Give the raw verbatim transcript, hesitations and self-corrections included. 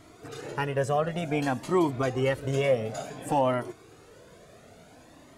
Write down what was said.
and it has already been approved by the F D A for